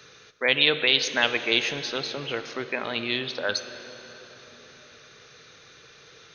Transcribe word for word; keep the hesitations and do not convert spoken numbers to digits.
Radio-based navigation systems are frequently used as